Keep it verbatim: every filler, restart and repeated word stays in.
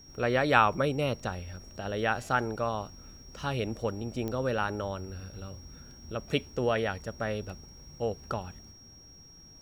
ระยะยาวไม่แน่ใจครับแต่ระยะสั้นก็ถ้าเห็นผลจริงๆก็เวลานอนนะเราเราพลิกตัวอยากจะไปแบบโอบกอด